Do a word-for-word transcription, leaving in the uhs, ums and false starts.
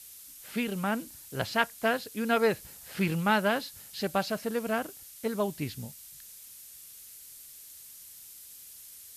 firman las actas y una vez firmadas se pasa a celebrar el bautismo.